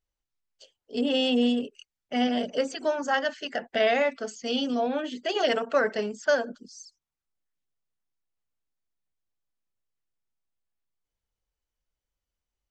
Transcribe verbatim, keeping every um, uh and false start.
E é, esse Gonzaga fica perto, assim, longe. Tem aeroporto aí em Santos?